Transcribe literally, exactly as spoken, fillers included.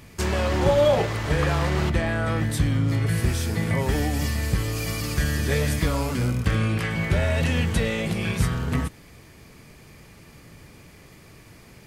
Oh! Head on down to the fishing hole. There's gonna be better days.